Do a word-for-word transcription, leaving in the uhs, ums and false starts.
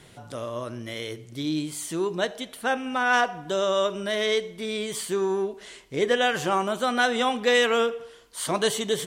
Donnez dix sous, ma petite femme m'a donné dix sous, et de l'argent nous en avions guère, sans dessus dessous.